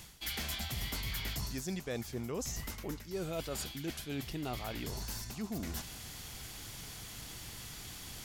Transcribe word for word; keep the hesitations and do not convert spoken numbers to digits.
Wir sind die Band Findus. Und ihr hört das Lüttwil Kinderradio. Juhu!